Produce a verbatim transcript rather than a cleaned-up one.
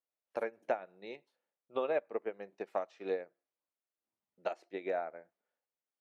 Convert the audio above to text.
trenta anni non è propriamente facile da spiegare.